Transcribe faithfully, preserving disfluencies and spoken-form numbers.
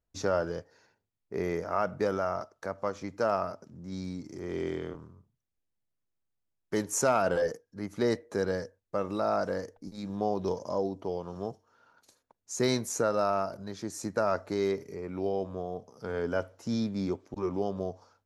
artificiale eh, abbia la capacità di eh, pensare, riflettere, parlare in modo autonomo, senza la necessità che eh, l'uomo eh, l'attivi oppure l'uomo